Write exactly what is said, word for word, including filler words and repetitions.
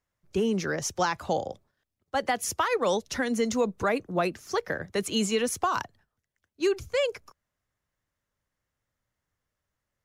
dangerous black hole. But that spiral turns into a bright white flicker that's easy to spot. You'd think